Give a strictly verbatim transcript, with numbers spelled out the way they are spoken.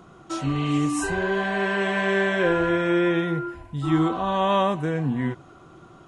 She say you are the new